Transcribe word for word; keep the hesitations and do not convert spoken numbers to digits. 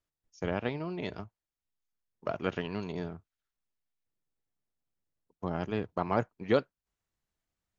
¿Será Reino Unido? Vale, Reino Unido. Voy a darle- vamos a ver. Yo,